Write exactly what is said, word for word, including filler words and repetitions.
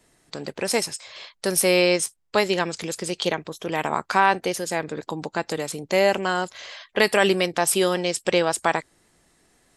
de procesos. Entonces, pues digamos que los que se quieran postular a vacantes, o sea, convocatorias internas, retroalimentaciones, pruebas para